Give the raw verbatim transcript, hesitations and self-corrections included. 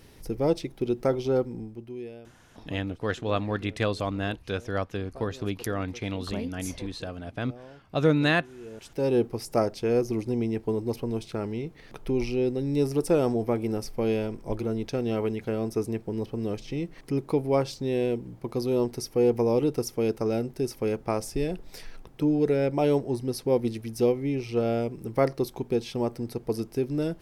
który także buduje. And of course, we'll have more details on that uh, throughout the course of the week here on Channel Z ninety-two point seven F M. Other than that, cztery postacie z różnymi niepełnosprawnościami, którzy no, nie zwracają uwagi na swoje ograniczenia wynikające z niepełnosprawności, tylko właśnie pokazują te swoje walory, te swoje talenty, swoje pasje, które mają uzmysłowić widzowi, że warto skupiać się na tym, co pozytywne